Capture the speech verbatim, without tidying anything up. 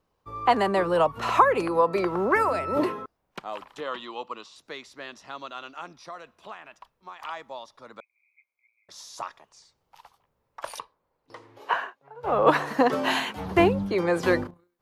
And then their little party will be ruined. How dare you open a spaceman's helmet on an uncharted planet? My eyeballs could have been sockets. Oh, thank you, Mister